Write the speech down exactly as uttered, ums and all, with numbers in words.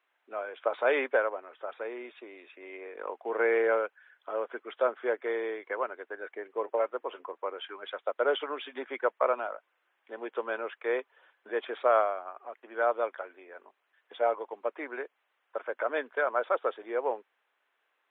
no estás ahí, pero bueno, estás ahí. Si si ocurre alguna circunstancia que, que bueno, que tengas que incorporarte, pues incorporas e xa está. Pero eso non significa para nada, ni moito menos que deches a actividade da alcaldía, non? É algo compatible perfectamente, además hasta sería bon